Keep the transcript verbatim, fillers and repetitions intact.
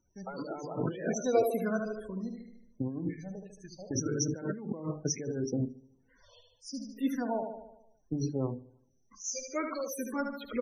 Est-ce que la cigarette électronique, je n'ai jamais testé ça. Est-ce que c'est permis ou pas? Parce qu'il y a de ça. C'est différent. C'est différent. C'est pas, c'est pas, tu peux